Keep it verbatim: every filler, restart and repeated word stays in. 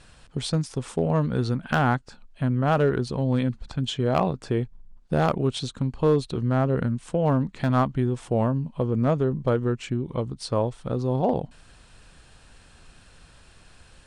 For since the form is an act, and matter is only in potentiality, that which is composed of matter and form cannot be the form of another by virtue of itself as a whole.